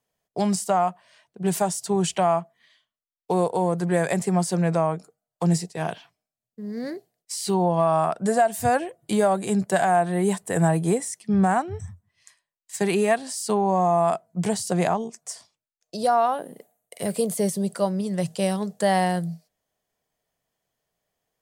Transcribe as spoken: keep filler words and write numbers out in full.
onsdag, det blev fast torsdag och, och det blev en timme sömn idag och nu sitter jag här. Mm. Så det är därför jag inte är jätteenergisk, men för er så bröstar vi allt. Ja, jag kan inte säga så mycket om min vecka. Jag har inte